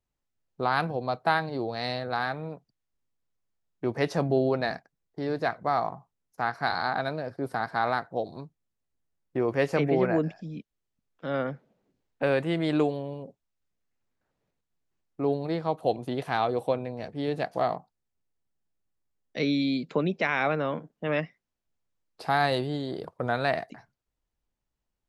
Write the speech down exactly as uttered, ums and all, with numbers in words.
ร้านผมมาตั้งอยู่ไงร้านอยู่เพชรบูรณ์น่ะพี่รู้จักเปล่าสาขาอันนั้นเนี่ยคือสาขาหลักผมอยู่เพชรไอ้เพบูรณ์น่ะชรบูรณ์พี่อ่าเออที่มีลุงลุงที่เขาผมสีขาวอยู่คนหนึ่งเนี่ยพี่รู้จักเปล่าไอ้โทนี่จาป่ะน้องใช่ไหมใช่พี่คนนั้นแหละ